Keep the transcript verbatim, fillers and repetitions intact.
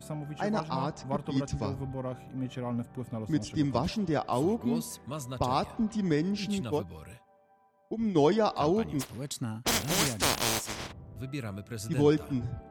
eine Art Gebet war. Mit dem Waschen der Augen baten die Menschen Gott um neue Augen. Sie wollten